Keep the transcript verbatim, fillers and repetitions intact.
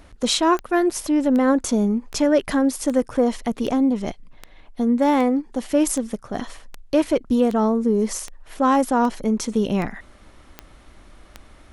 The shock runs through the mountain till it comes to the cliff at the end of it, and then the face of the cliff, if it be at all loose, flies off into the air.